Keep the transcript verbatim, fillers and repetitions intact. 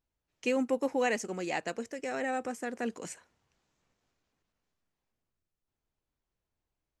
Que un poco jugar a eso, como ya, te apuesto que ahora va a pasar tal cosa.